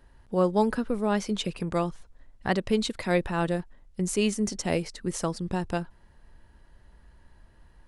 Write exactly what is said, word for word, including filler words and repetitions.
Boil one cup of rice in chicken broth, add a pinch of curry powder and season to taste with salt and pepper.